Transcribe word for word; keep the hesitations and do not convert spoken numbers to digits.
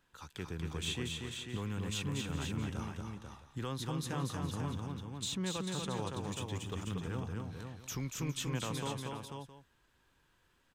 갖게 되는 것이 노년의 심리 변화입니다. 이런 섬세한 감성은 치매가 찾아와도 유지되기도 하는데요. 중증 치매라서